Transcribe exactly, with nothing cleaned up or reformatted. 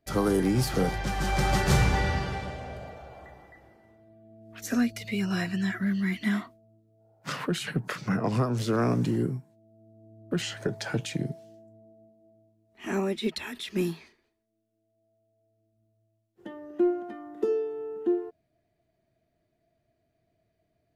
Clint Eastwood. What's it like to be alive in that room right now? I wish I could put my arms around you. I wish I could touch you. How would you touch me?